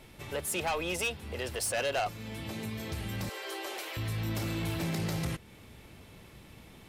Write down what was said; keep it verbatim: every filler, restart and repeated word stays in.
Let's see how easy it is to set it up.